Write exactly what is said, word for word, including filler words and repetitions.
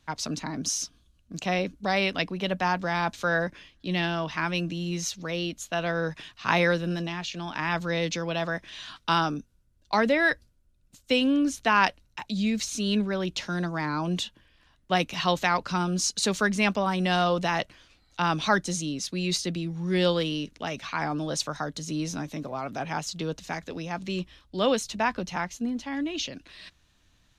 rap sometimes. Okay, right? Like we get a bad rap for, you know, having these rates that are higher than the national average or whatever. Um, are there things that you've seen really turn around, like health outcomes? So, for example, I know that um, heart disease, we used to be really like high on the list for heart disease. And I think a lot of that has to do with the fact that we have the lowest tobacco tax in the entire nation.